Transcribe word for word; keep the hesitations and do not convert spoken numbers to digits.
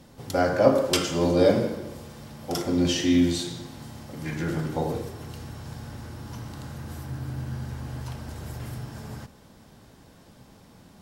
back up, which will then open the sheaves of your driven pulley.